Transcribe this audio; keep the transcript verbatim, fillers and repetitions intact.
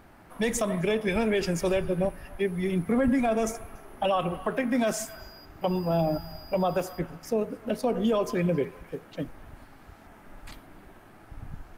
make some great innovation so that, you know, if we in preventing others and or protecting us from uh, from other people. So that's what we also innovate. Okay, thank you.